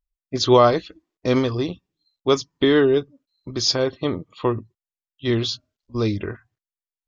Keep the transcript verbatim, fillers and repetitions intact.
His wife, Emily, was buried beside him four years later.